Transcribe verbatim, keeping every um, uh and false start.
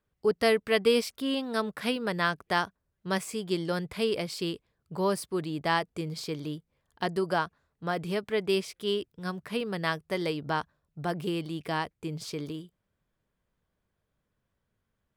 ꯎꯠꯇꯔ ꯄ꯭ꯔꯗꯦꯁꯀꯤ ꯉꯝꯈꯩ ꯃꯅꯥꯛꯇ, ꯃꯁꯤꯒꯤ ꯂꯣꯟꯊꯩ ꯑꯁꯤ ꯚꯣꯖꯄꯨꯔꯤꯗ ꯇꯤꯟꯁꯤꯜꯂꯤ, ꯑꯗꯨꯒ ꯃꯙ꯭ꯌ ꯄ꯭ꯔꯗꯦꯁꯀꯤ ꯉꯝꯈꯩ ꯃꯅꯥꯛꯇ ꯂꯩꯕ ꯕꯘꯦꯂꯤꯒ ꯇꯤꯟꯁꯤꯜꯂꯤ꯫